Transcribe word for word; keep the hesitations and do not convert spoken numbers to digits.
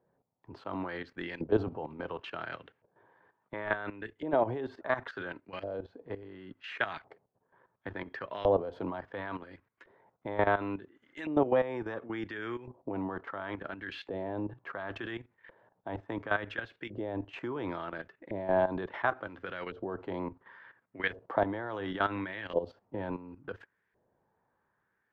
in some ways the invisible middle child. And, you know, his accident was a shock, I think, to all of us in my family. And in the way that we do when we're trying to understand tragedy, I think I just began chewing on it. And it happened that I was working with primarily young males in the